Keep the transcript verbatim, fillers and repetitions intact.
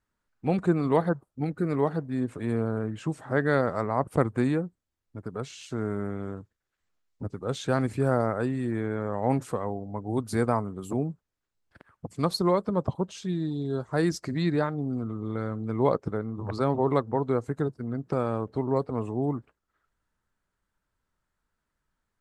ممكن الواحد ممكن الواحد يف- ي- يشوف حاجة ألعاب فردية، ما تبقاش ما تبقاش يعني فيها أي عنف أو مجهود زيادة عن اللزوم، وفي نفس الوقت ما تاخدش حيز كبير يعني من ال... من الوقت، لأن زي ما بقول لك برضه هي فكرة إن أنت طول الوقت مشغول.